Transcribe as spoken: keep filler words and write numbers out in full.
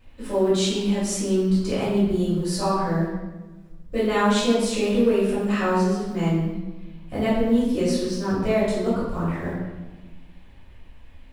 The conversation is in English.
before would she have seemed to any being who saw her. But now she had strayed away from the houses of men, and Epimetheus was not there to look upon her.